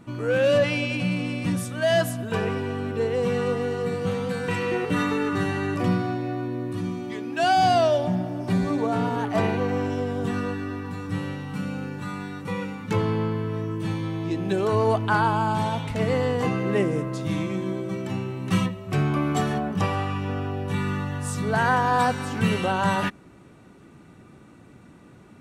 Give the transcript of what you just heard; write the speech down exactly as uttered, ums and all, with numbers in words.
graceless lady. You know who I am. You know I can't let you slide through my